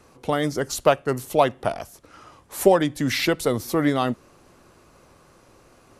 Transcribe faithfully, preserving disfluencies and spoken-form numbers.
plane's expected flight path. forty-two ships and thirty-nine